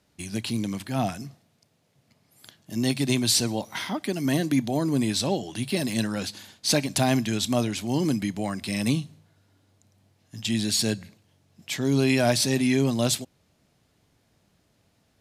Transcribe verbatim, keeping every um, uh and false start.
the kingdom of God. And Nicodemus said, well, how can a man be born when he is old? He can't enter a second time into his mother's womb and be born, can he? And Jesus said, truly, I say to you, unless one